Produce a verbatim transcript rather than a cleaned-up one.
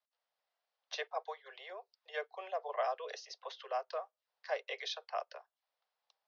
Ĉe Papo Julio lia kunlaborado estis postulata kaj ege ŝatata.